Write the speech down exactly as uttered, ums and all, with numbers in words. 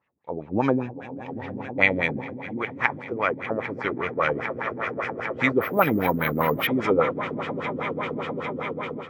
a woman, and you would have to like preface it with like, she's a funny woman, or she's a